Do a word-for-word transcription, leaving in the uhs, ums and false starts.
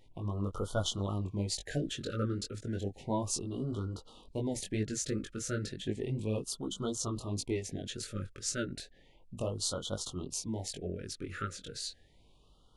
Among the professional and most cultured element of the middle class in England, there must be a distinct percentage of inverts, which may sometimes be as much as five percent, though such estimates must always be hazardous.